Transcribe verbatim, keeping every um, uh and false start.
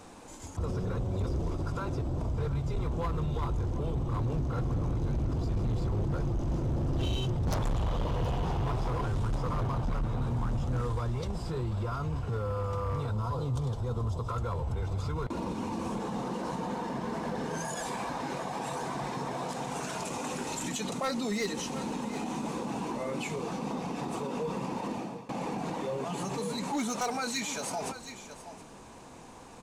Сыграть не сможет. Кстати, приобретение Хуана Маты. О, кому, как вы думаете, очень сильнее всего удачи. Валенсия, Янг... Э... Нет, ну, они, нет, я думаю, что Кагава прежде всего. Ты что-то по льду едешь? А что? А ты хуй затормозишь сейчас, затормозишь сейчас.